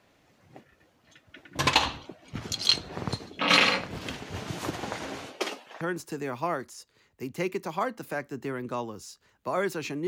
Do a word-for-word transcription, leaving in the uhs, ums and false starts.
Turns to their hearts. They take it to heart, the fact that they're in Galus.